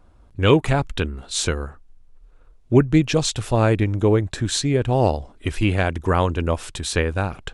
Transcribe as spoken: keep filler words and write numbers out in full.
No captain, sir, would be justified in going to sea at all if he had ground enough to say that.